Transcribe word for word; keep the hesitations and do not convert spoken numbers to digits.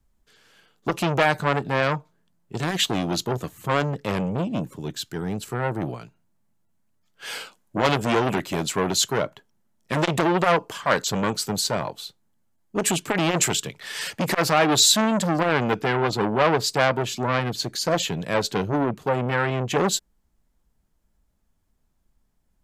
Looking back on it now, it actually was both a fun and meaningful experience for everyone. One of the older kids wrote a script, and they doled out parts amongst themselves, which was pretty interesting, because I was soon to learn that there was a well-established line of succession as to who would play Mary and Joseph.